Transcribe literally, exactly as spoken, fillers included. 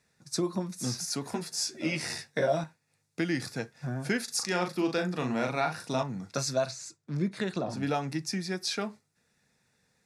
Zukunfts... Zukunfts-Ich ja. beleuchten. Ja. fünfzig Jahre Duodendron wäre recht lang. Das wäre wirklich lang. Also wie lange gibt es uns jetzt schon?